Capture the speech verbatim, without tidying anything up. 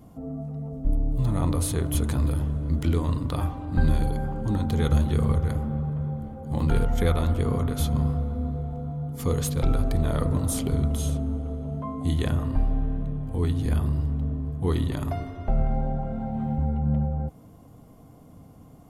När du andas ut så kan du blunda nu, om du inte redan gör det. Och om du redan gör det så föreställ dig att dina ögon sluts igen och igen och igen.